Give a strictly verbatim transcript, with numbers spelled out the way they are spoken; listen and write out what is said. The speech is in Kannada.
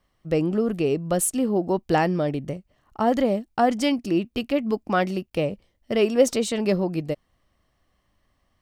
ಬೆಂಗ್ಳೂರ್ಗೆ ಬಸ್ಲಿ ಹೋಗೋ ಪ್ಲಾನ್ ಮಾಡಿದ್ದೆ, ಆದ್ರೆ ಅರ್ಜೆಂಟ್ಲಿ ಟಿಕೆಟ್ ಬುಕ್ ಮಾಡ್ಲಿಕ್ಕೆ ರೈಲ್ವೆ ಸ್ಟೇಷನ್‌ಗೆ ಹೋಗಿದ್ದೆ.